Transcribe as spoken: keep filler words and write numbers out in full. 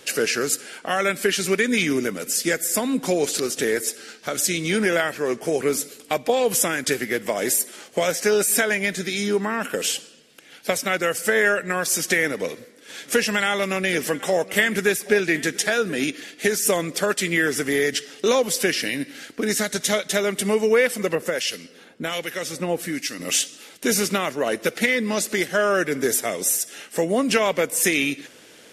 fishers, Ireland fishes within E U limits, yet some coastal states have seen unilateral quotas above scientific advice while still selling into the E U market. That's neither fair nor sustainable. Fisherman Alan O'Neill from Cork came to this building to tell me his son, thirteen years of age, loves fishing, but he's had to t tell him to move away from the profession now because there's no future in it. This is not right. The pain must be heard in this House. For one job at sea,